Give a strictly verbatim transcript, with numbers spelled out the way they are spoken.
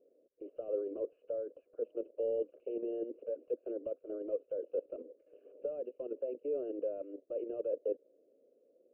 You saw the remote start Christmas bulbs came in, spent six hundred bucks on a remote start system. So I just want to thank you and um, let you know that it's